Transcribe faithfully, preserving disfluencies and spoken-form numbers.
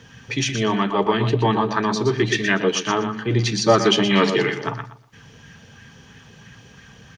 پیش می آمد و با اینکه با آنها تناسب فکری نداشتم، خیلی چیزها ازشان یاد گرفتم.